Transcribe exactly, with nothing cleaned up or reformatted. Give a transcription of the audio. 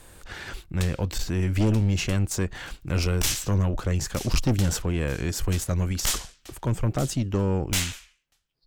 od wielu miesięcy, że strona ukraińska usztywnia swoje, swoje stanowisko. W konfrontacji do